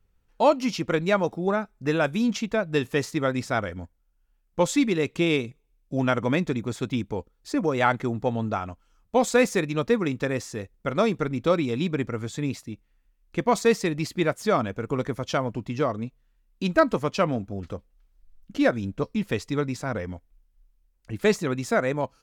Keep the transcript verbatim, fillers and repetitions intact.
Oggi ci prendiamo cura della vincita del Festival di Sanremo. Possibile che un argomento di questo tipo, se vuoi anche un po' mondano, possa essere di notevole interesse per noi imprenditori e liberi professionisti, che possa essere di ispirazione per quello che facciamo tutti i giorni? Intanto facciamo un punto. Chi ha vinto il Festival di Sanremo? Il Festival di Sanremo